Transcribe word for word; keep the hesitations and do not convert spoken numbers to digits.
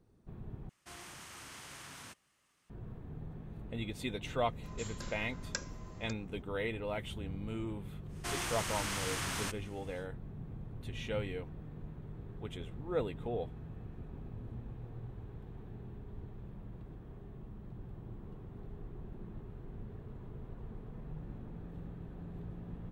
And you can see the truck, if it's banked and the grade, it'll actually move the truck on the, the visual there to show you, which is really cool.